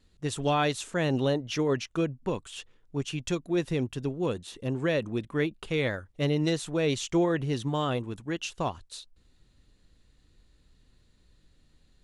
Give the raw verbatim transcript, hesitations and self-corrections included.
This wise friend lent George good books, which he took with him to the woods and read with great care, and in this way stored his mind with rich thoughts.